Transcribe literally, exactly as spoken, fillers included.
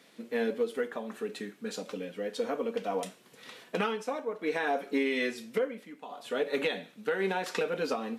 it was very common for it to mess up the lens, right? So have a look at that one. And now inside what we have is very few parts, right? Again, very nice, clever design.